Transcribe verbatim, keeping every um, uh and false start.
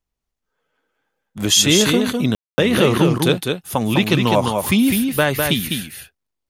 We seagen yn in lege rûmte fan like noch fiif by fiif.